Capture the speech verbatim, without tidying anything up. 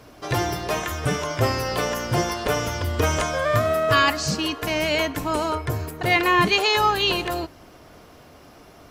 আর শীতে ধরে না রে ওই